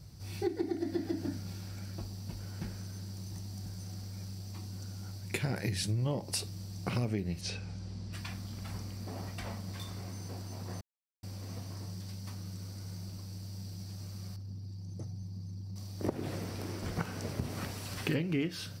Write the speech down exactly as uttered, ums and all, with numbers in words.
Cat is not having it. Genghis.